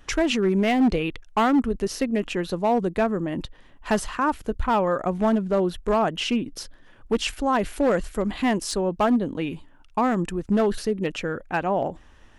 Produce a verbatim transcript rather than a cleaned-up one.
Treasury mandate, armed with the signatures of all the government, has half the power of one of those broad sheets, which fly forth from hence so abundantly, armed with no signature at all.